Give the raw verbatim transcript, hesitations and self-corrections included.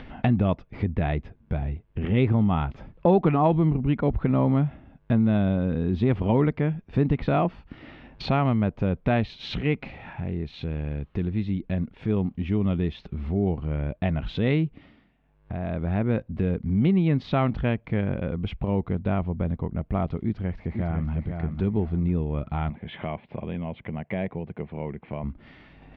En dat gedijt bij regelmaat. Ook een albumrubriek opgenomen. Een uh, zeer vrolijke, vind ik zelf. Samen met uh, Thijs Schrik. Hij is uh, televisie- en filmjournalist voor uh, N R C. Uh, we hebben de Minions soundtrack uh, besproken. Daarvoor ben ik ook naar Plato Utrecht gegaan. Utrecht Heb gegaan, ik een dubbel vinyl uh, aangeschaft. Alleen als ik er naar kijk word ik er vrolijk van.